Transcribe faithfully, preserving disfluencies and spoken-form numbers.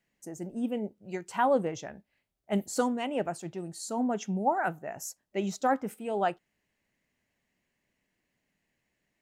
and even your television. And so many of us are doing so much more of this that you start to feel like